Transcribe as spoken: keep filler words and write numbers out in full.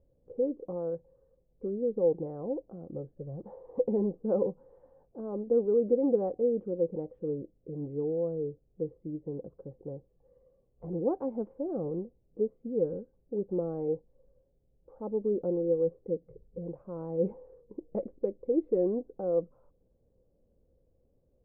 kids are three years old now, uh, most of them, and so um, they're really getting to that age where they can actually enjoy the season of Christmas. And what I have found this year with my probably unrealistic and high expectations of